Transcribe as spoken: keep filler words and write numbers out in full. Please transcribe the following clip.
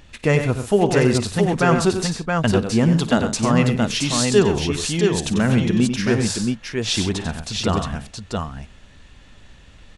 gave her four days to think about it, and at the end of that time, if she still refused to marry Demetrius, she would have to die.